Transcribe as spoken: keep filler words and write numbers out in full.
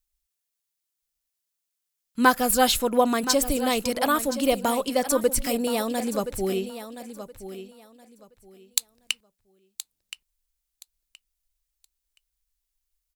Marcus Rashford wa Manchester United arafungire bao ithatũ mbĩtĩka-inĩ yao na Liverpool.